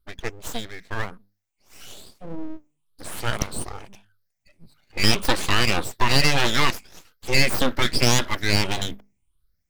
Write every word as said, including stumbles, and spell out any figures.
He couldn't see me from the shadow side. Lots of shadows. But anyway, guys, please super chat if you have any